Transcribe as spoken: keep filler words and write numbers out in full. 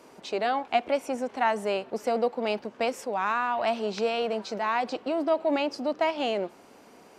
mutirão, é preciso trazer o seu documento pessoal, R G, identidade e os documentos do terreno.